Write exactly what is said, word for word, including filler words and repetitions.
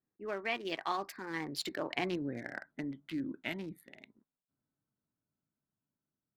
You are ready at all times to go anywhere and do anything.